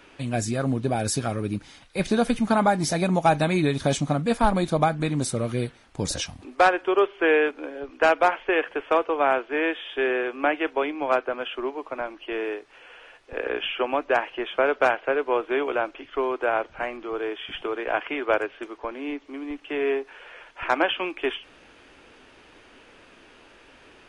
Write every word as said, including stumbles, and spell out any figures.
این قضیه رو مورد بررسی قرار بدیم. ابتدا فکر می‌کنم بعد نیست، اگر مقدمه‌ای دارید خواهش می‌کنم بفرمایید تا بعد بریم به سراغ پرسش‌هام. بله درسته. در بحث اقتصاد و ورزش مگه با این مقدمه شروع بکنم که شما ده کشور برتر بازی‌های المپیک رو در پنج دوره شش دوره اخیر بررسی بکنید، می‌بینید که همشون کش